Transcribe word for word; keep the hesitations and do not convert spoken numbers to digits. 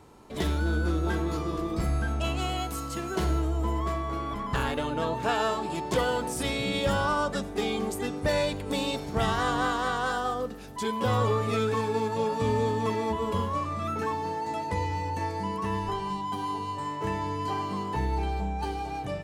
It's true. I don't know how you don't see all the things that make me proud to know you.